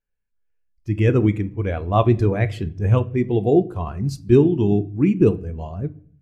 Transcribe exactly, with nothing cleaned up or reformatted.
Together we can put our love into action to help people of all kinds build or rebuild their life